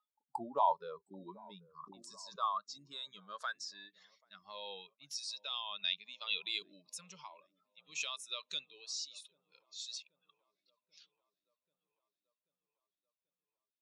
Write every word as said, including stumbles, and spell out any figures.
古老的古文明啊，你只知道今天有没有饭吃，然后你只知道哪个地方有猎物，这样就好了，你不需要知道更多细琐的事情。